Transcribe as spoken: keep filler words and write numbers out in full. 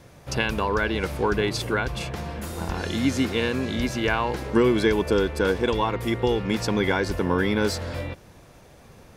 ten already in a four-day stretch. Uh, easy in, easy out. Really was able to, to hit a lot of people, meet some of the guys at the marinas.